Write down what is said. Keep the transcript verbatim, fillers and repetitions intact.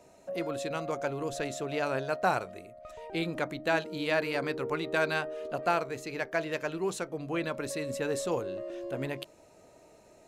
evolucionando a calurosa y soleada en la tarde. En capital y área metropolitana, la tarde seguirá cálida calurosa con buena presencia de sol. También aquí